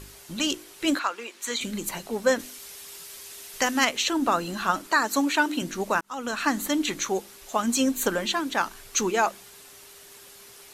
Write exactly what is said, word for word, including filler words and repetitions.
努力并考虑咨询理财顾问。丹麦圣保银行大宗商品主管奥勒汉森指出，黄金此轮上涨主要